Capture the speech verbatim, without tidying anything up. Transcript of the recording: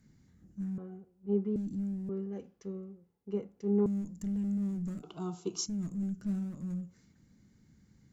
Uh, maybe you would like to get to know to learn more about uh, fixing your own car or